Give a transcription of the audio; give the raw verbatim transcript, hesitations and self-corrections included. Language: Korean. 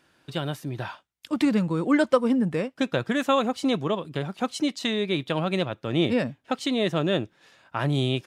오지 않았습니다. 어떻게 된 거예요? 올렸다고 했는데. 그러니까요. 그래서 혁신위에 물어봐, 그러니까 혁신위 측의 입장을 확인해 봤더니 예. 혁신위에서는 아니